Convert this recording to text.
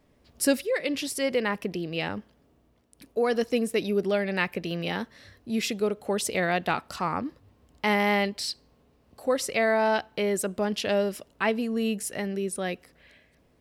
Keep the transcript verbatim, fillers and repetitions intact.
So if you're interested in academia or the things that you would learn in academia, you should go to Coursera dot com. And Coursera is a bunch of Ivy Leagues and these like